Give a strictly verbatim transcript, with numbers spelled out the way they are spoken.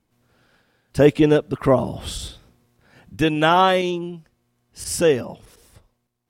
taking up the cross, denying self,